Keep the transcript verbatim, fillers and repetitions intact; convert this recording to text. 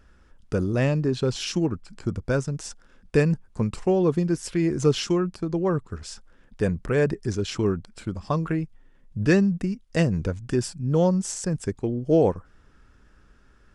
The land is assured to the peasants. Then control of industry is assured to the workers. Then bread is assured to the hungry. Then the end of this nonsensical war.